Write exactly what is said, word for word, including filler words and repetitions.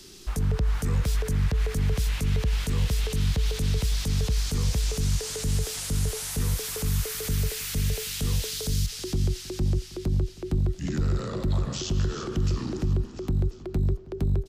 Yeah, I'm scared too.